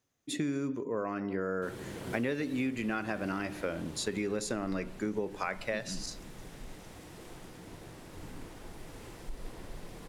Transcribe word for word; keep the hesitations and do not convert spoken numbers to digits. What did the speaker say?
YouTube or on your, I know that you do not have an iPhone, so do you listen on like Google Podcasts?